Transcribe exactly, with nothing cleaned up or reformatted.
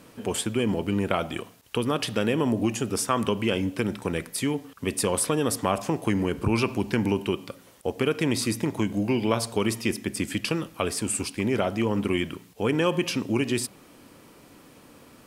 posjeduje mobilni radio. To znači da nema mogućnost da sam dobija internet konekciju, već se oslanja na smartfon koji mu je pruža putem Bluetootha. Operativni sistem koji Google Glass koristi je specifičan, ali se u suštini radi o Androidu. Ovaj neobičan uređaj